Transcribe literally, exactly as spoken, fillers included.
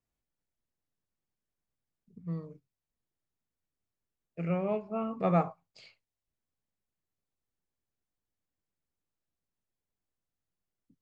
Mm. Prova, vabbè.